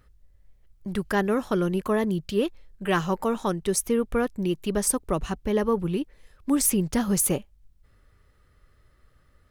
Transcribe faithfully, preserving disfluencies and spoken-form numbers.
দোকানৰ সলনি কৰা নীতিয়ে গ্ৰাহকৰ সন্তুষ্টিৰ ওপৰত নেতিবাচক প্ৰভাৱ পেলাব বুলি মোৰ চিন্তা হৈছে।